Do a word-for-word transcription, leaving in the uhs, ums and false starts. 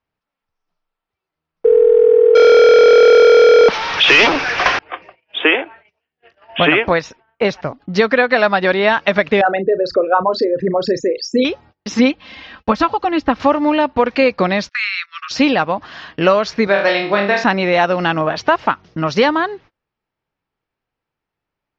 ¿Sí? ¿Sí? Bueno, ¿sí? Pues esto. Yo creo que la mayoría efectivamente descolgamos y decimos ese sí, sí. Pues ojo con esta fórmula porque con este monosílabo los ciberdelincuentes han ideado una nueva estafa. Nos llaman